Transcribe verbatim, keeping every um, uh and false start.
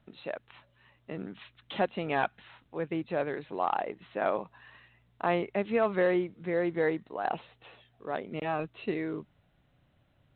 relationship and catching up with each other's lives. So I, I feel very, very, very blessed right now to